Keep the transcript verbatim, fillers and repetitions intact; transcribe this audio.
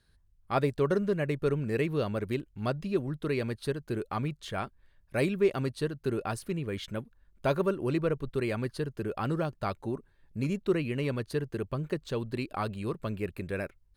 அதைத் தொடர்ந்து நடைபெறும் நிறைவு அமர்வில் மத்திய உள்துறை அமைச்சர் திரு அமித் ஷா, ரயில்வே அமைச்சர் திரு அஸ்வினி வைஷ்ணவ், தகவல் ஒலிபரப்புத்துறை அமைச்சர் திரு அனுராக் தாக்கூர், நிதித்துறை இணையமைச்சர் திரு பங்கஜ் சௌத்ரி ஆகியோர் பங்கேற்கின்றனர்.